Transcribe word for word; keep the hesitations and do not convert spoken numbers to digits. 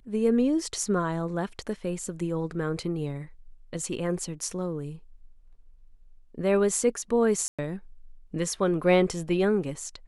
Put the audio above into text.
The amused smile left the face of the old mountaineer as he answered slowly. "There was six boys, sir. This one Grant is the youngest.